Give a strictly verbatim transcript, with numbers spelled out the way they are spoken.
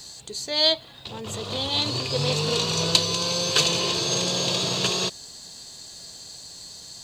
to say once again क्योंकि मैं इसमें